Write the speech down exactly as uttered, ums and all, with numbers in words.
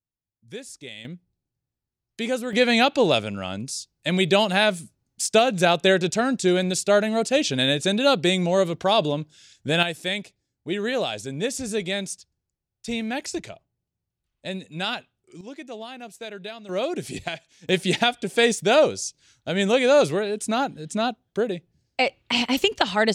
this game because we're giving up eleven runs and we don't have studs out there to turn to in the starting rotation. And it's ended up being more of a problem than I think we realized. And this is against Team Mexico. And not look at the lineups that are down the road if you have, if you have to face those. I mean, look at those. We're, it's not it's not pretty. I think the hardest